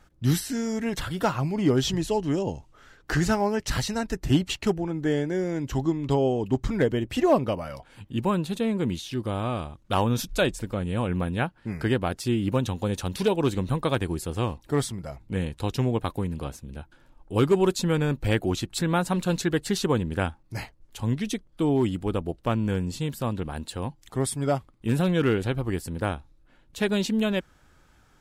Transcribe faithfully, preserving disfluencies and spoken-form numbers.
뉴스를 자기가 아무리 열심히 써도요. 그 상황을 자신한테 대입시켜보는 데에는 조금 더 높은 레벨이 필요한가 봐요. 이번 최저임금 이슈가 나오는 숫자 있을 거 아니에요? 얼마냐? 음. 그게 마치 이번 정권의 전투력으로 지금 평가가 되고 있어서. 그렇습니다. 네, 더 주목을 받고 있는 것 같습니다. 월급으로 치면은 백오십칠만 삼천칠백칠십 원입니다. 네. 정규직도 이보다 못 받는 신입사원들 많죠? 그렇습니다. 인상률을 살펴보겠습니다. 최근 십 년에